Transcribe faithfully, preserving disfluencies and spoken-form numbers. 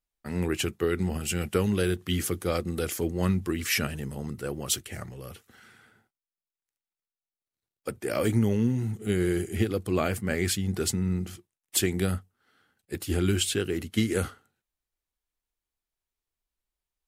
Richard Burton, hvor han synger, Don't let it be forgotten that for one brief shiny moment there was a Camelot. Og der er jo ikke nogen øh, heller på Life Magazine, der sådan tænker, at de har lyst til at redigere